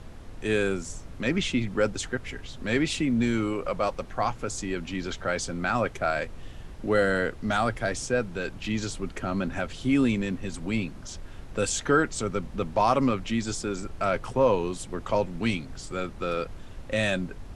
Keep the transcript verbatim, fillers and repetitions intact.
is maybe she read the scriptures. Maybe she knew about the prophecy of Jesus Christ in Malachi, where Malachi said that Jesus would come and have healing in his wings. The skirts or the, the bottom of Jesus's uh, clothes were called wings. The, the, and